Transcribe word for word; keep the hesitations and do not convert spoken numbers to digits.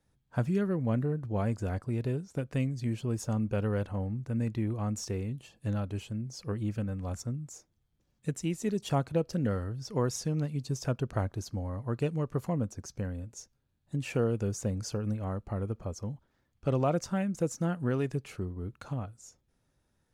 Have you ever wondered why exactly it is that things usually sound better at home than they do on stage, in auditions, or even in lessons? It's easy to chalk it up to nerves or assume that you just have to practice more or get more performance experience. And sure, those things certainly are part of the puzzle, but a lot of times that's not really the true root cause.